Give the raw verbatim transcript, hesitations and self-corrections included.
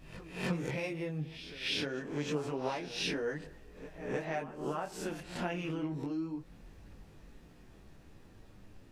companion shirt, which was a white shirt that had lots of tiny little blue